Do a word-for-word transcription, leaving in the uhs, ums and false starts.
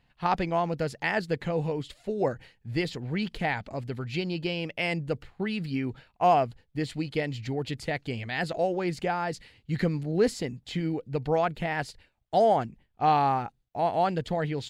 hopping on with us as the co-host for this recap of the Virginia game and the preview of this weekend's Georgia Tech game. As always, guys, you can listen to the broadcast on uh, on the Tar Heels